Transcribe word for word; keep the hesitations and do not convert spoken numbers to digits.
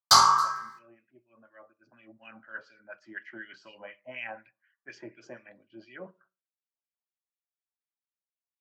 seven billion people in the world that there's only one person that's your true soulmate and they speak the same language as you.